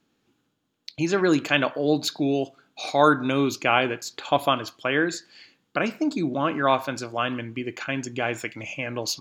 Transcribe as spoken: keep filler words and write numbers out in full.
He's a really kind of old school, hard-nosed guy that's tough on his players. But I think you want your offensive linemen to be the kinds of guys that can handle some